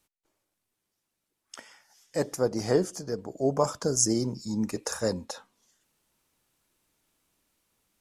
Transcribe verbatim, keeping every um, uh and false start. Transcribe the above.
Etwa die Hälfte der Beobachter sehen ihn getrennt.